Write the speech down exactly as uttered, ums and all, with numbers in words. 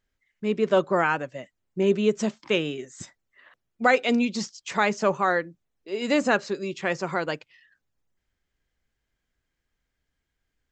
maybe they'll grow out of it. Maybe it's a phase, right? And you just try so hard. It is absolutely, you try so hard. Like,